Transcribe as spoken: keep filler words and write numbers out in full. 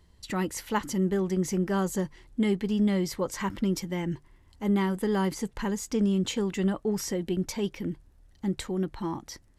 Strikes flatten buildings in Gaza. Nobody knows what's happening to them. And now the lives of Palestinian children are also being taken and torn apart.